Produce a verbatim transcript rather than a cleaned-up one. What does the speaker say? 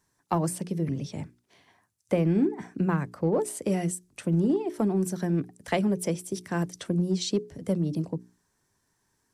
Außergewöhnliche. Denn Markus, er ist Trainee von unserem dreihundertsechzig Grad Traineeship der Mediengruppe